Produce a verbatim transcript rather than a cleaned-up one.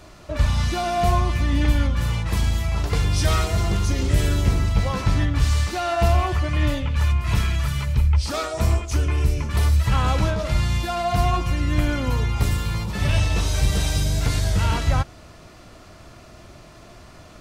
Show for you. Show to you. Won't you show for me? Show to me. I will show for you. I got